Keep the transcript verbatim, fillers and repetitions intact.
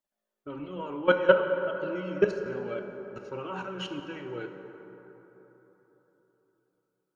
Rnu ɣer waya aql-iyi d asdawan, ḍefreɣ aḥric n taywalt.